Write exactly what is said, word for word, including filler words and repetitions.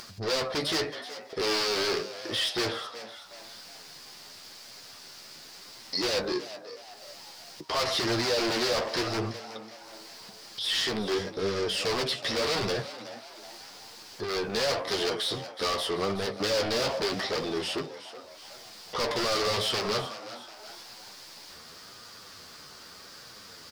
Ya peki e, işte yani parkeleri yerleri yaptırdım. Şimdi e, sonraki planın ne? E, ne yaptıracaksın daha sonra? Ne, veya ne yapmayı planlıyorsun? Kapılardan sonra.